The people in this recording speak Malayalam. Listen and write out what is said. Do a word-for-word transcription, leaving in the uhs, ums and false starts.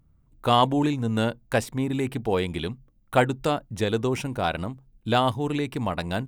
കാബൂളിൽ നിന്ന് കശ്മീരിലേക്ക് പോയെങ്കിലും കടുത്ത ജലദോഷം കാരണം ലാഹോറിലേക്ക് മടങ്ങാൻ